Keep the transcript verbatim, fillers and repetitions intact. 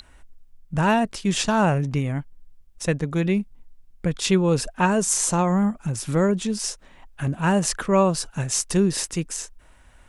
"That you shall, dear," said the goody, but she was as sour as verjuice and as cross as two sticks.